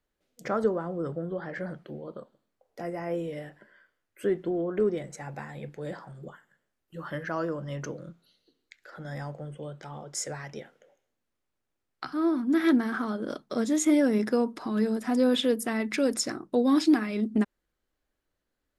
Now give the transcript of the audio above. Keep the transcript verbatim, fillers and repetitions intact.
朝九晚五的工作还是很多的，大家也最多六点下班，也不会很晚，就很少有那种可能要工作到七八点的。哦，那还蛮好的。我之前有一个朋友，他就是在浙江，我忘是哪一哪。